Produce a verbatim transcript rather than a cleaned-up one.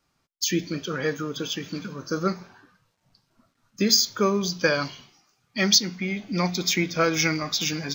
treatment or head rotor treatment or whatever. This caused the M C M P not to treat hydrogen and oxygen as